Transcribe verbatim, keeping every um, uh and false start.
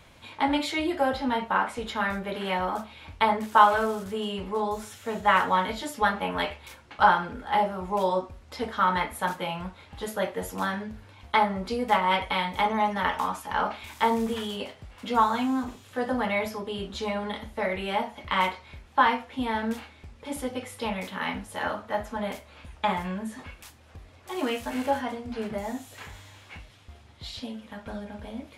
And make sure you go to my BoxyCharm video and follow the rules for that one. It's just one thing, like um, I have a rule to comment something just like this one, and do that and enter in that also. And the drawing for the winners will be June thirtieth at five p m Pacific Standard Time, so that's when it ends. Anyways, let me go ahead and do this. Shake it up a little bit.